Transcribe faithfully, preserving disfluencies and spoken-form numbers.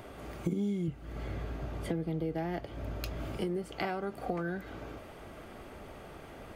So we're gonna do that in this outer corner.